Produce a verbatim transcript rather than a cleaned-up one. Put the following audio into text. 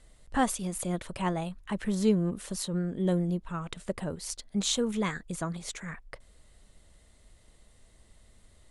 Percy has sailed for Calais, I presume for some lonely part of the coast, and Chauvelin is on his track.